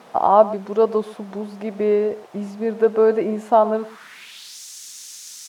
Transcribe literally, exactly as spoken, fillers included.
Abi burada su buz gibi. İzmir'de böyle insanların